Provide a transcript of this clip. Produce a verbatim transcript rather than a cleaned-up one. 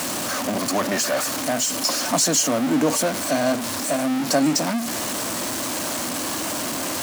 Onder het woord misdrijf. Assessor, uw dochter, uh, uh, Talita?